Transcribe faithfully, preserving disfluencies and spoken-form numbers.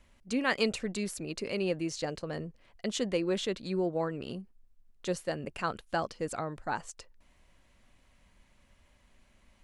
Do not introduce me to any of these gentlemen, and should they wish it, you will warn me." Just then the Count felt his arm pressed.